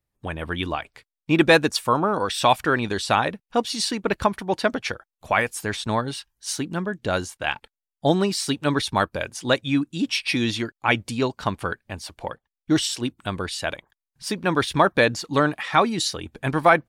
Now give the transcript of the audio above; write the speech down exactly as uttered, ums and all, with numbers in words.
whenever you like. Need a bed that's firmer or softer on either side? Helps you sleep at a comfortable temperature. Quiets their snores? Sleep Number does that. Only Sleep Number smart beds let you each choose your ideal comfort and support, your Sleep Number setting. Sleep Number smart beds learn how you sleep and provide